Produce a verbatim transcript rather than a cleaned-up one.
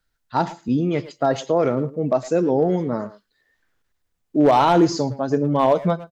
Rafinha, que está estourando com o Barcelona. O Alisson fazendo uma ótima